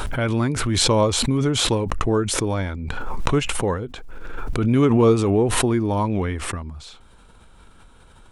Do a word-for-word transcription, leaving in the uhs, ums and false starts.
At length we saw a smoother slope towards the land, pushed for it, but knew it was a woefully long way from us.